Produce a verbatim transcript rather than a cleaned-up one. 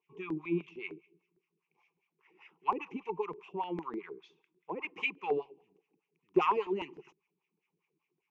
do Ouija? Why do people go to palm readers? Why do people dial in?